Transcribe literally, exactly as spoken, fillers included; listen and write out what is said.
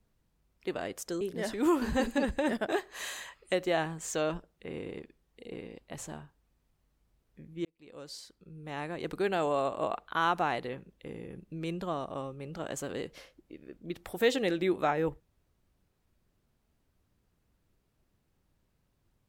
det var et sted enogtyve, ja. at jeg så øh, øh, altså virkelig også mærker, jeg begynder jo at, at arbejde øh, mindre og mindre, altså øh, mit professionelle liv var jo